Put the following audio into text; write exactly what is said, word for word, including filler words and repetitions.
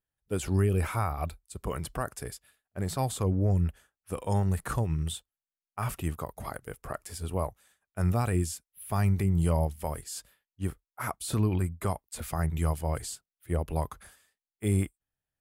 that's really hard to put into practice. And it's also one that only comes after you've got quite a bit of practice as well. And that is finding your voice. You've absolutely got to find your voice for your blog. It,